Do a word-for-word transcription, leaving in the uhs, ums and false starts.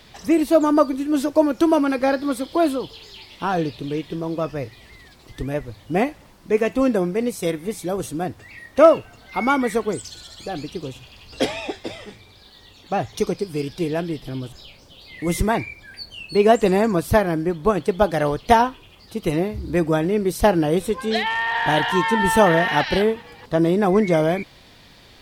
Vile so mama kuti muso como tuma mana garati muso kwezo. Ali tumbe tuma ngwape. Tumepe. Me bega tunda mbeni service la Usman. To amama so kwe. Dambe chiko. Ba chiko che verite lambi tana Usman. Bega tene mosara mbe bon che bagara ota. Titene begwani mbi sarna yesuti. Parki timbi sawe après tana ina unjawe.